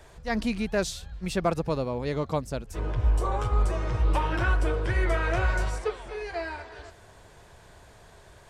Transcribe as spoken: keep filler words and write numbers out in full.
Young Kigi też mi się bardzo podobał, jego koncert.